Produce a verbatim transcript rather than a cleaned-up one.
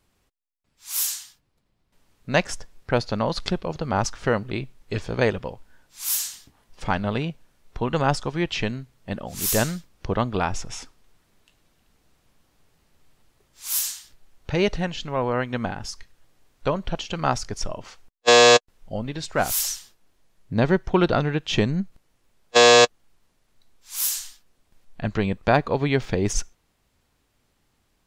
Next, press the nose clip of the mask firmly, if available. Finally, pull the mask over your chin and only then put on glasses. Pay attention while wearing the mask. Don't touch the mask itself, only the straps. Never pull it under the chin and bring it back over your face